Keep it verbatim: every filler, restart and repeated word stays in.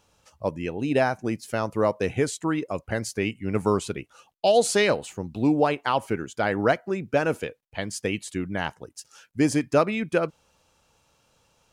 of the elite athletes found throughout the history of Penn State University. All sales from Blue White Outfitters directly benefit Penn State student athletes. Visit w w w